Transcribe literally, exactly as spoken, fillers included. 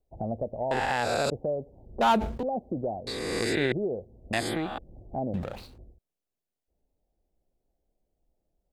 and look at all the episodes. God bless you guys. Here next week on Inverse.